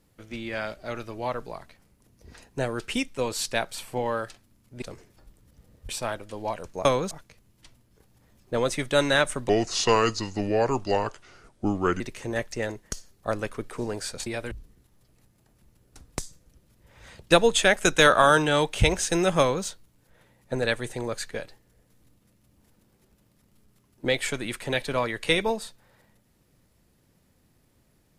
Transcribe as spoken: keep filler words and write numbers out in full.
the uh, out of the water block. Now repeat those steps for the other side of the water block. Now once you've done that for both sides of the water block, we're ready to connect in our liquid cooling system. The other. Double check that there are no kinks in the hose and that everything looks good. Make sure that you've connected all your cables.